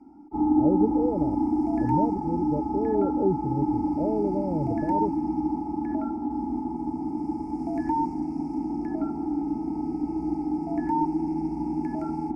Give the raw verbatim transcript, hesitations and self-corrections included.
I was an aeronaut and navigated that aerial ocean which is all around about us.